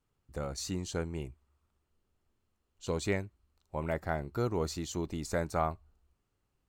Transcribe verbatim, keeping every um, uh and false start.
的新生命。首先，我们来看哥罗西书第三章